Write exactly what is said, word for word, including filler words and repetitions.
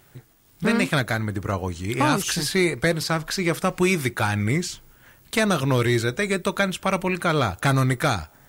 Δεν mm. έχει να κάνει με την προαγωγή. Η αύξηση, παίρνεις αύξηση για αυτά που ήδη κάνεις και αναγνωρίζεται γιατί το κάνεις πάρα πολύ καλά. Κανονικά.